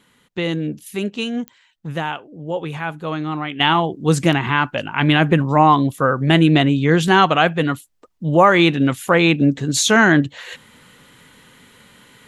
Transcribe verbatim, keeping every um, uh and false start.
been thinking that what we have going on right now was going to happen. I mean, I've been wrong for many, many years now, but I've been af- worried and afraid and concerned